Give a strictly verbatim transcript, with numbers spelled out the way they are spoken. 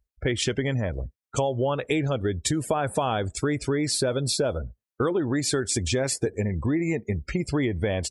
Pay shipping and handling. Call one eight hundred two five five three three seven seven. Early research suggests that an ingredient in P three Advanced